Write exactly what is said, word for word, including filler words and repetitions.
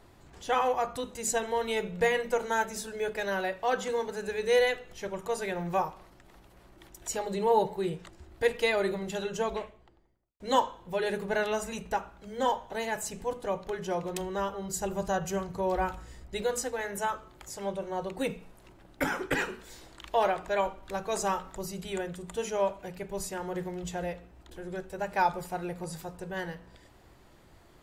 Ciao a tutti salmoni e bentornati sul mio canale. Oggi, come potete vedere, c'è qualcosa che non va. Siamo di nuovo qui. Perché ho ricominciato il gioco? No, voglio recuperare la slitta. No, ragazzi, purtroppo il gioco non ha un salvataggio ancora. Di conseguenza sono tornato qui. Ora però la cosa positiva in tutto ciò è che possiamo ricominciare, tra virgolette, da capo e fare le cose fatte bene.